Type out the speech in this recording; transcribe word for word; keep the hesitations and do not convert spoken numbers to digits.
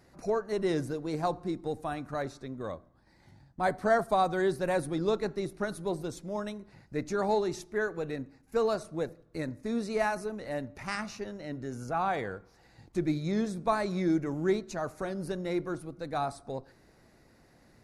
important it is that we help people find Christ and grow. My prayer, Father, is that as we look at these principles this morning, that your Holy Spirit would in, fill us with enthusiasm and passion and desire to be used by you to reach our friends and neighbors with the gospel.